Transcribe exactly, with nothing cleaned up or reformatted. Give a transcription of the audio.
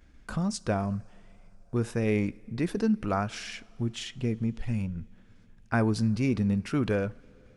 cast down with a diffident blush which gave me pain. I was indeed an intruder,